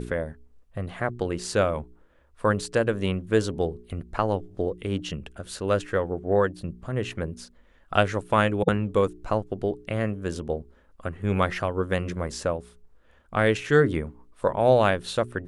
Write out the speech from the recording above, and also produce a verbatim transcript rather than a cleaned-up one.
warfare, and happily so, for instead of the invisible, impalpable agent of celestial rewards and punishments, I shall find one both palpable and visible, on whom I shall revenge myself. I assure you, for all I have suffered